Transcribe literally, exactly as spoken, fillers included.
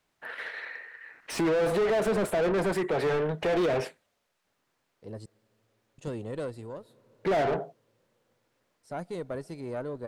Si vos llegases a estar en esa situación, ¿qué harías? En la sit- mucho dinero, decís vos. Claro, ¿Sabes qué? Me parece que algo que